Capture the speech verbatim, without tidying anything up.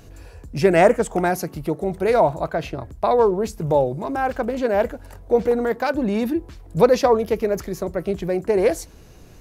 genéricas, como essa aqui que eu comprei, ó, ó a caixinha, ó, Power Wrist Ball, uma marca bem genérica, comprei no Mercado Livre, vou deixar o link aqui na descrição para quem tiver interesse.